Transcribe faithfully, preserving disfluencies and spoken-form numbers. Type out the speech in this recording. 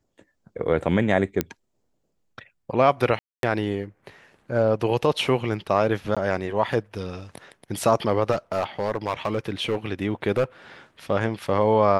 طمني عليك كده. والله يا عبد الرحمن، يعني آه، ضغوطات شغل، انت عارف بقى. يعني الواحد آه، من ساعة ما بدأ آه، حوار مرحلة الشغل دي وكده، فاهم. فهو